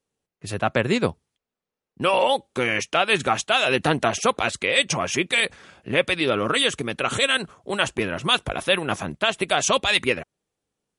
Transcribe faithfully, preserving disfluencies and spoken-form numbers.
¿Que se te ha perdido? No, que está desgastada de tantas sopas que he hecho, así que le he pedido a los reyes que me trajeran unas piedras más para hacer una fantástica sopa de piedra.